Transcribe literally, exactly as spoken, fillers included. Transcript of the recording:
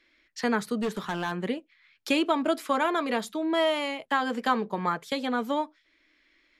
σε ένα στούντιο στο Χαλάνδρι και είπαμε πρώτη φορά να μοιραστούμε τα δικά μου κομμάτια για να δω